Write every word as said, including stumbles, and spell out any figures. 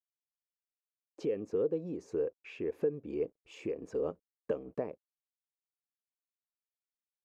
拣择的意思是分别、选择、等待。